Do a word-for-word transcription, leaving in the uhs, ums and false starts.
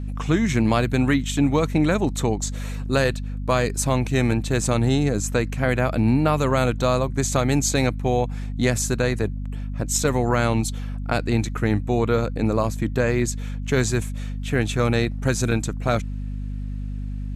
conclusion might have been reached in working-level talks led by Song Kim and Choi Sun-hee as they carried out another round of dialogue, this time in Singapore yesterday. They'd had several rounds at the inter-Korean border in the last few days. Joseph Chirichone, president of Plough